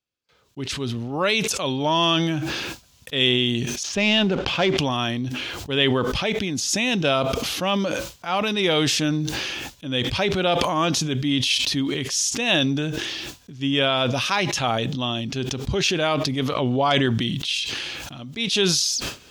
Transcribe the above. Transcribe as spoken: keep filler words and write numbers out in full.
which was right along a sand pipeline where they were piping sand up from out in the ocean, and they pipe it up onto the beach to extend the uh, the high tide line, to, to push it out to give a wider beach. Uh, beaches